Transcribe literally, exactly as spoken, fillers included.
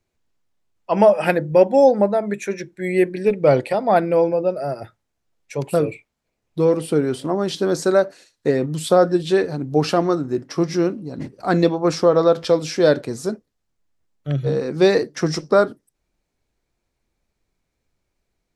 Ama hani baba olmadan bir çocuk büyüyebilir belki ama anne olmadan aa, çok Tabii zor. doğru söylüyorsun ama işte mesela e, bu sadece hani boşanma da değil. Çocuğun yani anne baba şu aralar çalışıyor herkesin. Hı hı. E, ve çocuklar